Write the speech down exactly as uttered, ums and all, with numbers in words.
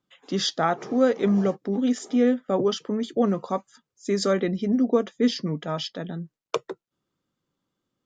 Die Statue im Lop-Buri-Stil war ursprünglich ohne Kopf, sie soll den Hindugott Vishnu darstellen.